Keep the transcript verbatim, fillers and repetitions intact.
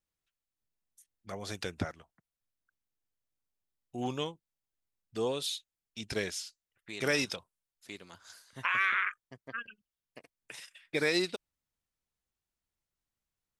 Vamos a intentarlo. Uno, dos y tres. Firma, Crédito. firma. ¡Ah! Crédito.